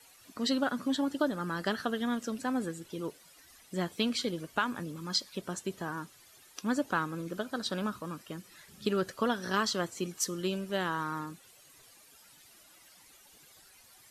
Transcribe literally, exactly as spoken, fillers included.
כמו שדיבר, כמו שאמרתי קודם, המעגל חברים המצומצם הזה, זה כאילו, זה ה-thing שלי, ופעם אני ממש חיפשתי את ה... מה זה פעם? אני מדברת על השנים האחרונות, כן? כאילו את כל הרעש והצלצולים וה...